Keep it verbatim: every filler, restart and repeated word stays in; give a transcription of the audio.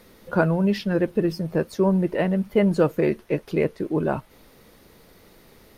Kanonischen Repräsentation mit einem Tensorfeld, erklärte Ulla.